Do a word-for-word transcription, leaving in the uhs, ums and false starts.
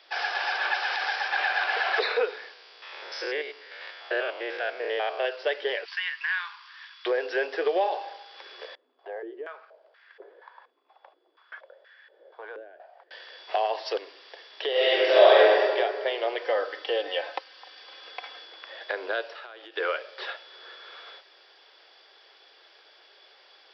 See? I can't see it now. Blends into the wall. There you go. Look at that. Awesome. Can't tell you got paint on the carpet, can you? And that's how you do it.